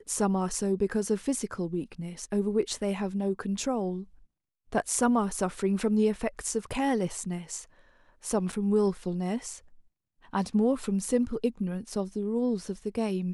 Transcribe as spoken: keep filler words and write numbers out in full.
some are so because of physical weakness over which they have no control, that some are suffering from the effects of carelessness, some from wilfulness, and more from simple ignorance of the rules of the game,